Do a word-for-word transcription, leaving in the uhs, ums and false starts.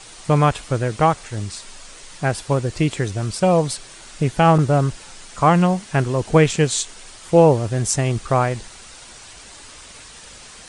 so much for their doctrines. As for the teachers themselves, he found them carnal and loquacious, full of insane pride.